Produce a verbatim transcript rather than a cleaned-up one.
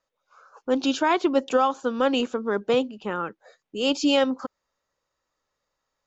When she tried to withdraw some money from her bank account, the A T M closed.